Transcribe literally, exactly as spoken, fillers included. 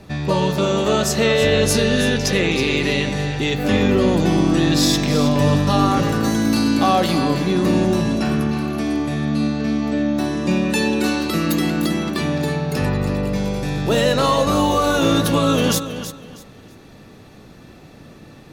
Both of us hesitating. If you don't risk your heart, are you immune? When all the words were